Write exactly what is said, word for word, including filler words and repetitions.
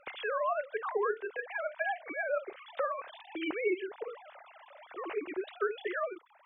on the court that they have a back man up and start on Steve Ages was. So maybe this first year was